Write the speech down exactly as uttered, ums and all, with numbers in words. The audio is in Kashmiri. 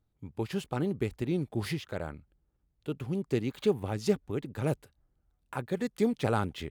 بہٕ چھس پنٕنۍ بہترین کوٗشش کران، تہٕ تہنٛدۍ طریقہٕ چھ واضح پٲٹھۍ غلط اگر نہٕ تم چلان چھ۔